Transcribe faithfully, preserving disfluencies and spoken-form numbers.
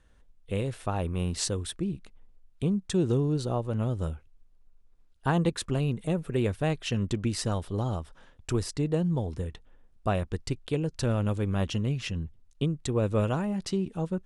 if I may so speak, into those of another, and explain every affection to be self-love, twisted and moulded by a particular turn of imagination into a variety of